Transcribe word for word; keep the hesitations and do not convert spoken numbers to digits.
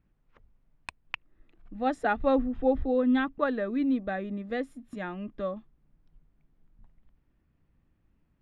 Vɔsa ƒe ʋuƒoƒo nyakpɔ le Winneba University ŋutɔ.